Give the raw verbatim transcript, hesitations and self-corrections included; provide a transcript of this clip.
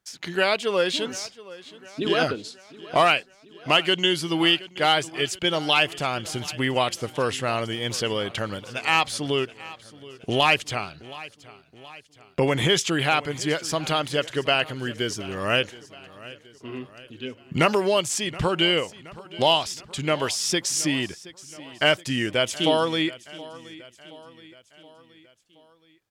Congratulations. Congratulations. New yeah. weapons. All right. My good news of the week, guys, it's been a lifetime since we watched the first round of the N C double A tournament. An absolute lifetime. But when history happens, you, sometimes you have to go back and revisit it, all right? Mm-hmm. You do. Number one seed Purdue lost to number six seed F D U. That's Farley.